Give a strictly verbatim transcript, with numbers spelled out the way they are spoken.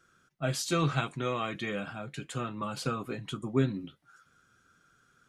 I still have no idea how to turn myself into the wind.